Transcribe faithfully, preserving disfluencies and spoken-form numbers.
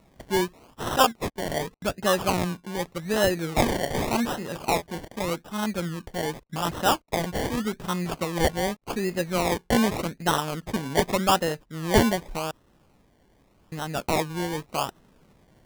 the subfall that goes on with the very conscious of the corresponding who plays Masha, and she becomes the lover to the very innocent Valentine. That's another wonderful thing I really thought